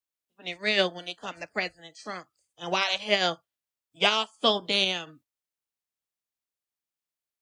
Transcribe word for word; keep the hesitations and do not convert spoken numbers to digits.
keeping it real when it comes to President Trump. And why the hell y'all so damn